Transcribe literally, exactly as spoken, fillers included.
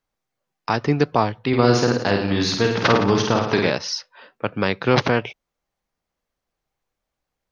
I think the party was an amusement for most of the guests, but Micro felt